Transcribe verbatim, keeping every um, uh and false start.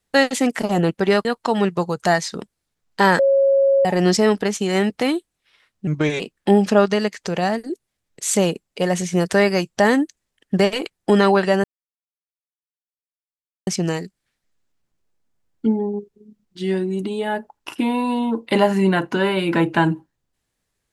Desencadenó el periodo como el Bogotazo. A. La renuncia de un presidente. B. Un fraude electoral. C. El asesinato de Gaitán. D. Una huelga nacional. Mm, Yo diría que el asesinato de Gaitán.